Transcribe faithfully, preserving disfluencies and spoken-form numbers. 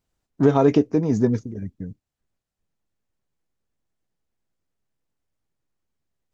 ve hareketlerini izlemesi gerekiyor.